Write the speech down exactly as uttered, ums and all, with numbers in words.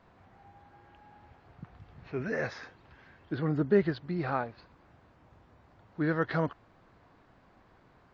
So this is one of the biggest beehives we've ever come across.